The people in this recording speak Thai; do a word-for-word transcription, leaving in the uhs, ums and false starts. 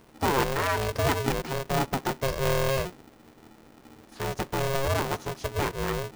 ก่อนหน้านี้ก็ยังเป็นตัวปกติเลยใครจะไปรู้หรอว่าเขาคิดแบบนั้น